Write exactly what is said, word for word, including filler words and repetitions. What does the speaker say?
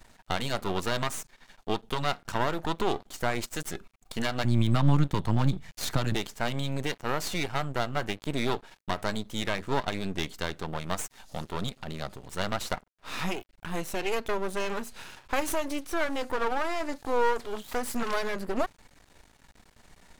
ありがとうございます。夫が変わることを期待しつつ、気長に見守るとともに、叱るべきタイミングで正しい判断ができるよう、マタニティライフを歩んでいきたいと思います。本当にありがとうございました。はい、ハイさんありがとうございます。ハイさん実はね、このオンエアでこうお伝えするの前なんですけど、